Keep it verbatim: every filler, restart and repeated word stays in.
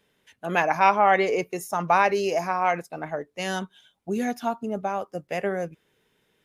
No matter how hard it, if it's somebody, how hard it's going to hurt them. We are talking about the better of you.